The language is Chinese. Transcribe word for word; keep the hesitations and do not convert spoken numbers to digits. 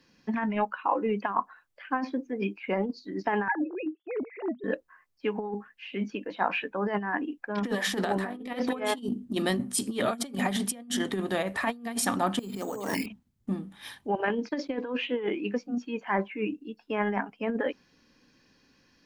他没有考虑到他是自己全职在那里，是几乎十几个小时都在那里。跟是的，是的，他应该多替你们，而且你还是兼职，对不对？他应该想到这些，我觉得。嗯，我们这些都是一个星期才去一天两天的，